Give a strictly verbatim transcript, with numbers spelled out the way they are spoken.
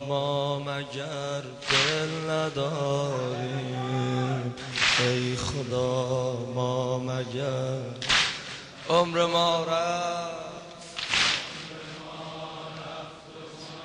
ما مگر دل نداریم ای خدا ما مگر عمر ما رفت